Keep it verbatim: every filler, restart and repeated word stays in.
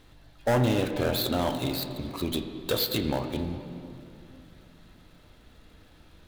On-air personalities included Dusty Morgan,